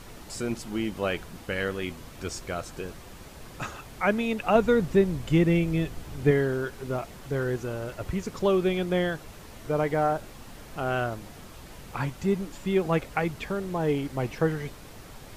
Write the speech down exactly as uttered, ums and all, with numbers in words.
since we've like barely discussed it? I mean, other than getting there, the, there is a, a piece of clothing in there that I got. Um, I didn't feel like I'd turned my, my treasure